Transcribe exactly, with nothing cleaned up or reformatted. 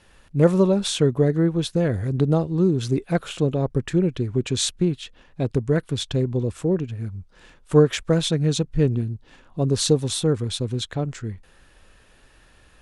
Nevertheless, Sir Gregory was there, and did not lose the excellent opportunity which a speech at the breakfast table afforded him for expressing his opinion on the civil service of his country.